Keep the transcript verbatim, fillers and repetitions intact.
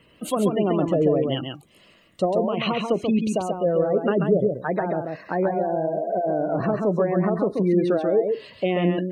A funny, funny thing I'm going to tell you right now. now. To all, all my hustle peeps out there, right? And I get it. I got a, I got a, a hustle brand, hustle fuse, right? And